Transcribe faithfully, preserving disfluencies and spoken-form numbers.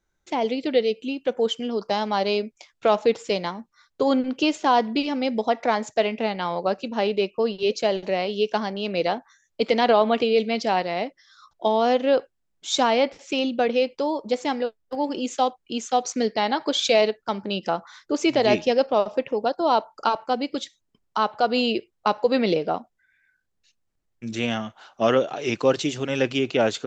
Salary तो directly proportional होता है हमारे प्रॉफिट से ना। तो उनके साथ भी हमें बहुत ट्रांसपेरेंट रहना होगा कि भाई देखो ये चल रहा है, ये कहानी है, मेरा इतना रॉ मटेरियल में जा रहा है। और शायद सेल बढ़े तो जैसे हम लोगों को ईसॉप ईसॉप्स मिलता है ना कुछ शेयर कंपनी का, तो उसी तरह जी। की अगर प्रॉफिट होगा तो आप आपका भी कुछ, आपका भी आपको भी मिलेगा। जी हाँ। और एक और चीज होने लगी है कि आजकल